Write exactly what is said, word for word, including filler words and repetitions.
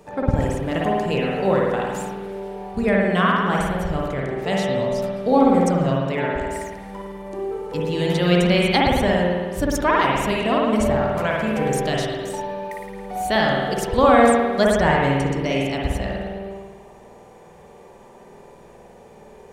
replace medical care or advice. We are not licensed healthcare professionals or mental health therapists. If you enjoyed today's episode, subscribe so you don't miss out on our future discussions. So, explorers, let's dive into today's episode.